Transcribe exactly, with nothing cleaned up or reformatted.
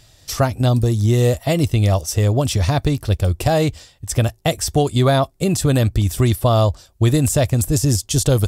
track number, year, anything else here. Once you're happy, click OK. It's going to export you out into an M P three file within seconds. This is just over